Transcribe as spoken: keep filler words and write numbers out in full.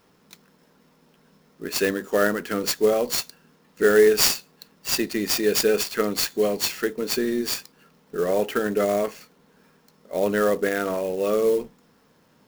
Same requirement, tone squelch, various C T C S S tone squelch frequencies. They're all turned off, all narrow band, all low.